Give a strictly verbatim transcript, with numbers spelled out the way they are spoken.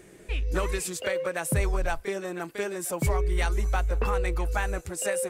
No disrespect, but I say what I feel and I'm feeling so froggy. I leap out the pond and go find the princess.